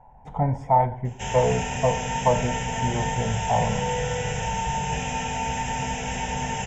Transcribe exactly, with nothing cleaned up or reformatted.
to coincide with those for the European Parliament.